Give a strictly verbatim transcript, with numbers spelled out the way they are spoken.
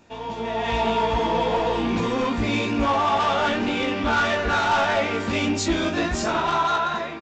Moving on in my life into the time.